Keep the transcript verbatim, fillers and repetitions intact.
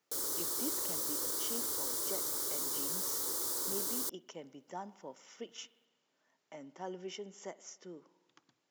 If this can be achieved for jet engines, maybe it can be done for fridge and television sets too.